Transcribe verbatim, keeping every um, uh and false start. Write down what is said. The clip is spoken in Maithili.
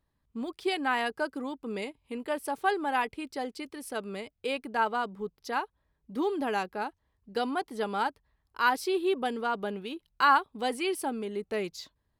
मुख्य नायकक रूपमे हिनकर सफल मराठी चलचित्रसबमे एक दावा भूतचा, धूम धड़ाका, गम्मत जमात, आशी ही बनवा बनवी आ वजीर सम्मिलित अछि।